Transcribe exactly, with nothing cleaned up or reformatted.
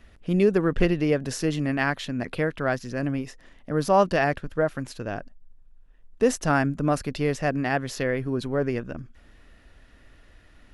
He knew the rapidity of decision and action that characterized his enemies, and resolved to act with reference to that. This time, the Musketeers had an adversary who was worthy of them.